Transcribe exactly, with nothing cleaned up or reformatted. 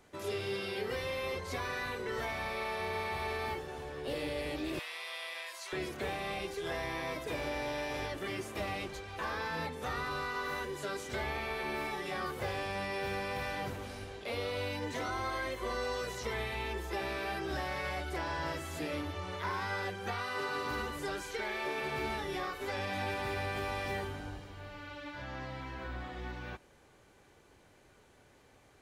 Tea, rich and rare, in history's page, let every stage advance Australia fair. In joyful strains then let us sing, advance Australia fair.